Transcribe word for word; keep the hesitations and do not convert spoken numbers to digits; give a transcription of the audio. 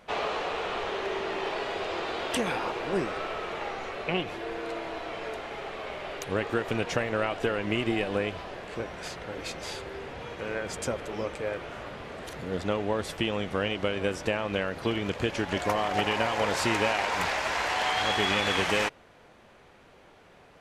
Golly. Mm. Rick Griffin, the trainer, out there immediately. Goodness gracious. That's tough to look at. There's no worse feeling for anybody that's down there, including the pitcher DeGrom. You do not want to see that. That'll be the end of the day.